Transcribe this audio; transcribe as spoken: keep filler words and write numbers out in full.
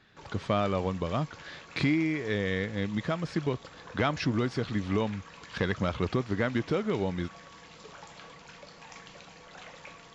התקפה על אהרון ברק, כי אה, אה, מכמה סיבות. גם שהוא לא יצטרך לבלום חלק מההחלטות, וגם יותר גרוע מזה.